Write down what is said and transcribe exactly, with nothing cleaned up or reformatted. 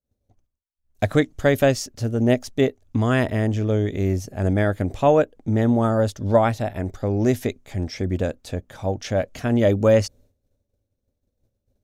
A quick preface to the next bit. Maya Angelou is an American poet, memoirist, writer, and prolific contributor to culture. Kanye West